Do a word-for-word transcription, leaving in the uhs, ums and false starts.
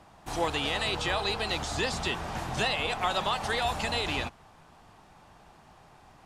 before the N H L even existed. They are the Montreal Canadiens.